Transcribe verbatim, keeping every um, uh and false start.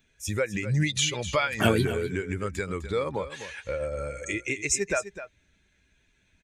festival Les Nuits de Champagne ah oui, le, le, le vingt et un octobre. Euh, et, et, et c'est à